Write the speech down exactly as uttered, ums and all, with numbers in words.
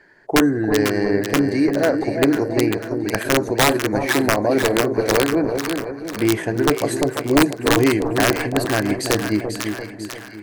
كل كام دقيقة كوبليه من أغنية بيدخلهم في بعض بيمشيهم مع بعض بيعملوا بتوازن بيخليلك أصلا في مود رهيب. تعال نحب نسمع الميكسات دي.